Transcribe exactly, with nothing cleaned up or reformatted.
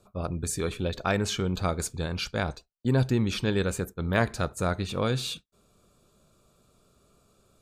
abwarten, bis ihr euch vielleicht eines schönen Tages wieder entsperrt. Je nachdem, wie schnell ihr das jetzt bemerkt habt, sage ich euch,